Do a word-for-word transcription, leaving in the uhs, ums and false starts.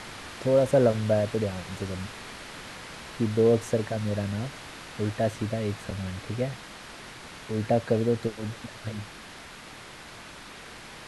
थोड़ा सा लंबा है तो ध्यान से सुन कि दो अक्षर का मेरा नाम, उल्टा सीधा एक समान, ठीक है? उल्टा कर दो तो भाई